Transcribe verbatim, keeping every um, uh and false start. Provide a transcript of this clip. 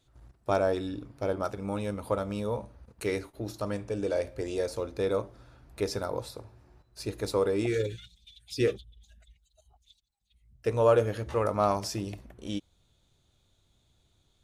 para el, para el matrimonio de mejor amigo, que es justamente el de la despedida de soltero, que es en agosto. Si es que sobrevive, sí, tengo varios viajes programados, sí. Y